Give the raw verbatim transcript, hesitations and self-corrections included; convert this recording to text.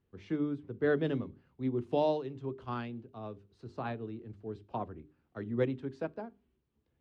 or shoes, the bare minimum, we would fall into a kind of societally enforced poverty. Are you ready to accept that?